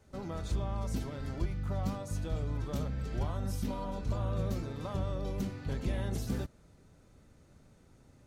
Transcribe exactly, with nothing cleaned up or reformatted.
So much lost when we crossed over, one small boat alone against the